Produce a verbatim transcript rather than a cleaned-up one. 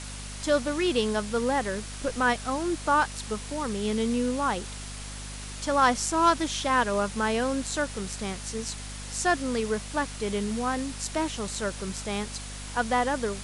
till the reading of the letter put my own thoughts before me in a new light, till I saw the shadow of my own circumstances suddenly reflected in one special circumstance of that other